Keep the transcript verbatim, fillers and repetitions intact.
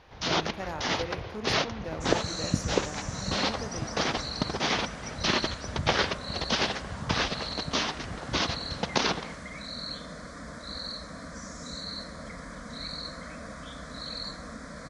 Il carattere corrisponde a una diversa età nella vita del bambino.